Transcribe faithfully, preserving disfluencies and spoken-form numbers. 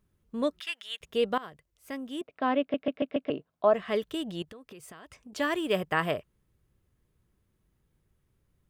मुख्य गीत के बाद संगीत कार्यक्रम और हल्के गीतों के साथ जारी रहता है।